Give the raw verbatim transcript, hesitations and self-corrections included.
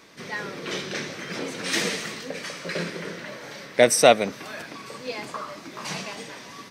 Down. That's seven. Yeah, seven.